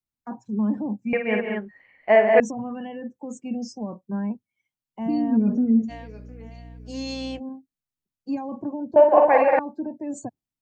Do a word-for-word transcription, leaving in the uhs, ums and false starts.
não é? Obviamente. Obviamente. Ah, foi só uma maneira de conseguir um slot, não é? Sim, Hum, exatamente. e, e ela perguntou, opa, eu na altura pensei.